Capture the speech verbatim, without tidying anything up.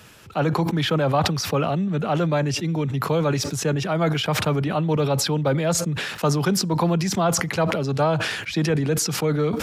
Alle gucken mich schon erwartungsvoll an. Mit alle meine ich Ingo und Nicole, weil ich es bisher nicht einmal geschafft habe, die Anmoderation beim ersten Versuch hinzubekommen. Und diesmal hat es geklappt. Also da steht ja die letzte Folge